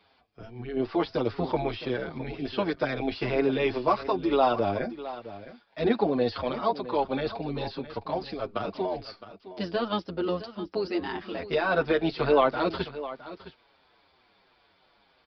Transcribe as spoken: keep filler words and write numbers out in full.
Uh, moet je je voorstellen, vroeger moest je, in de Sovjet-tijden moest je je hele leven wachten op die Lada, hè? En nu konden mensen gewoon een auto kopen. Ineens konden mensen op vakantie naar het buitenland. Dus dat was de belofte van Poetin eigenlijk? Ja, dat werd niet zo heel hard uitgesproken.